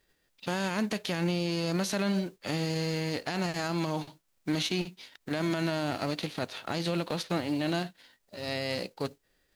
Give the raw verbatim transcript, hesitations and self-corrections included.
فعندك يعني مثلا آه، انا يا عم اهو ماشي. لما انا قريت الفتح عايز اقول لك اصلا ان انا آه، كنت